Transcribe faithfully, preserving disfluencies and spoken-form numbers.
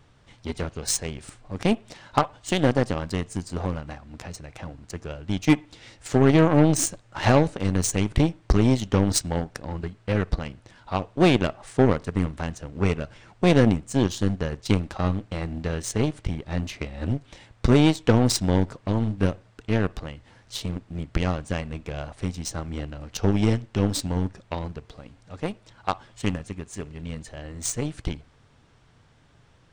也叫做 save。OK， 好，所以呢，在讲完这些字之后呢，来，我们开始来看我们这个例句。For your own health and safety, please don't smoke on the airplane。好，为了 for 这边我们翻成为了，为了你自身的健康 and safety 安全 ，please don't smoke on the airplane。请你不要在那个飞机上面呢抽烟 ，don't smoke on the plane。OK， 好，所以呢，这个字我们就念成 safety。